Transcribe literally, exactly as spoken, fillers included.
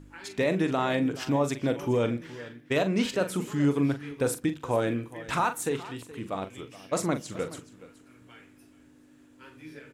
Dandelion-Schnorr-Signaturen werden nicht dazu führen, dass Bitcoin tatsächlich privat wird. Was meinst du dazu?